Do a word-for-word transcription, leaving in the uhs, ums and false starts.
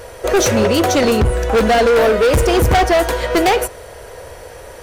Kashmiri chili. Vindaloo always tastes better. The next